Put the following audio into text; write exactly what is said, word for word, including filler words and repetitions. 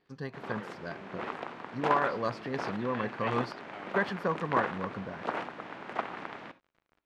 Don't take offense to that, but you are illustrious and you are my co-host, Gretchen Felker Martin. Welcome back.